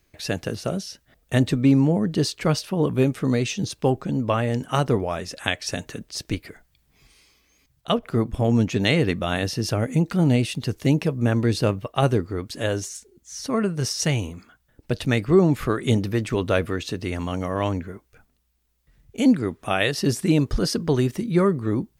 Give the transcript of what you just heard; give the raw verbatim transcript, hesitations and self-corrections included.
accent as us, and to be more distrustful of information spoken by an otherwise accented speaker. Outgroup homogeneity bias is our inclination to think of members of other groups as sort of the same, but to make room for individual diversity among our own group. In-group bias is the implicit belief that your group